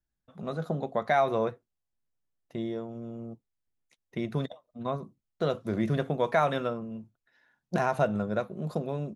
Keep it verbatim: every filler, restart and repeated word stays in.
nó sẽ không có quá cao rồi. Thì ừm, thì thu nhập nó, tức là bởi vì thu nhập không quá cao nên là đa phần là người ta cũng không có